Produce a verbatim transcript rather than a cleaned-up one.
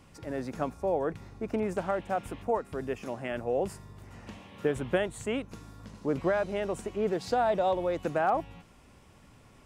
And as you come forward, you can use the hardtop support for additional handholds. There's a bench seat with grab handles to either side all the way at the bow.